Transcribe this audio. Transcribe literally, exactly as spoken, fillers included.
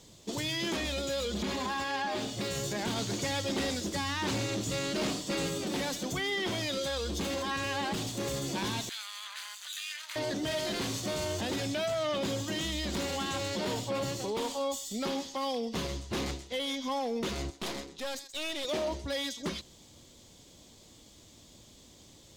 We ain't a little too high. There's a cabin in the sky. Just a wee, wee little too high. I can't admit it, and you know the reason why. Oh, oh, oh, oh, no phone, a home, just any old place we